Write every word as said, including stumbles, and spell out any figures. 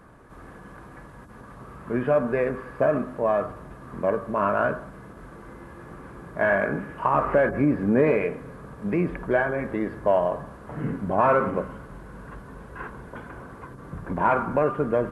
Rishabhadev's son was Bharat Maharaj, and after his name, this planet is called Bharatvarsha. Bharatvarsha does